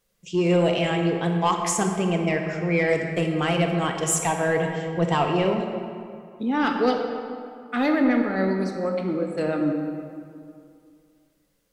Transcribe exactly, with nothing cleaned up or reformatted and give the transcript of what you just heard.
you and you unlock something in their career that they might have not discovered without you? Yeah, well, I remember I was working with um,